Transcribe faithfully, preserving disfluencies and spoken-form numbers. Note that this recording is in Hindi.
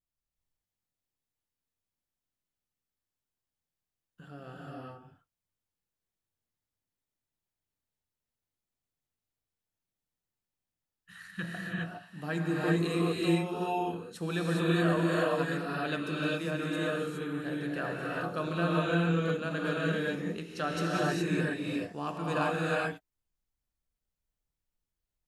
हाँ हाँ। भाई देखो, एक तो छोले भटूरे आओगे खाने, मतलब तुम दिल्ली आ रहे हो या यूपी में है तो क्या होगा, तो कमला नगर कमला नगर में एक चाची की हट्टी है, वहाँ पे विराट